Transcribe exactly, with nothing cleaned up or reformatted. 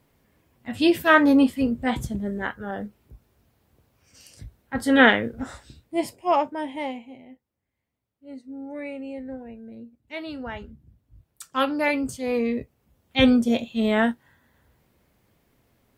Have you found anything better than that though? I don't know. This part of my hair here is really annoying me. Anyway, I'm going to end it here.